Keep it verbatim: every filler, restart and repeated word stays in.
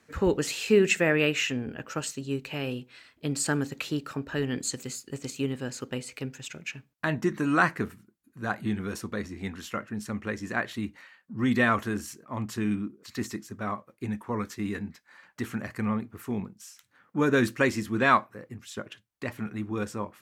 report was huge variation across the U K in some of the key components of this of this universal basic infrastructure. And did the lack of that universal basic infrastructure in some places actually read out as onto statistics about inequality and different economic performance? Were those places without their infrastructure definitely worse off?